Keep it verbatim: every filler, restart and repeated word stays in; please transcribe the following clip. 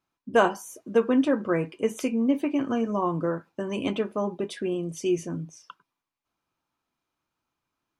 Thus, the winter break is significantly longer than the interval between seasons.